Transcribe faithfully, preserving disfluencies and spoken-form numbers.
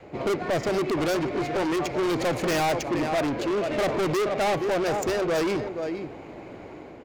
A preocupação muito grande, principalmente com o lençol freático de Parintins, para poder estar fornecendo aí